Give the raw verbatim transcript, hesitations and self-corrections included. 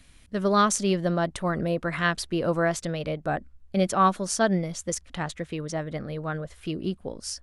The velocity of the mud torrent may perhaps be overestimated, but in its awful suddenness, this catastrophe was evidently one with few equals.